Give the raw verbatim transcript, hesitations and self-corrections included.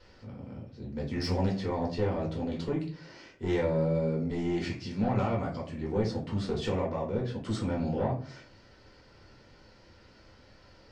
Euh, mettre une journée, tu vois, entière à tourner le truc. Et euh, mais effectivement, là, bah, quand tu les vois, ils sont tous sur leur barbecue, ils sont tous au même endroit.